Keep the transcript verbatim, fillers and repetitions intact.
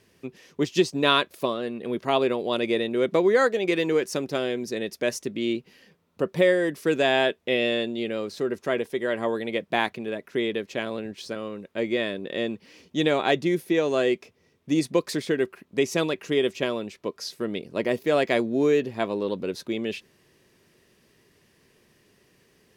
was just not fun, and we probably don't want to get into it, but we are going to get into it sometimes, and it's best to be prepared for that and, you know, sort of try to figure out how we're going to get back into that creative challenge zone again. And, you know, I do feel like these books are sort of, they sound like creative challenge books for me. Like, I feel like I would have a little bit of squeamish